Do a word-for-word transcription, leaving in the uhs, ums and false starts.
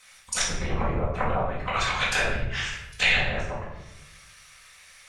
Este primo iba a otro lado y conoce gente de ahí. De ahí.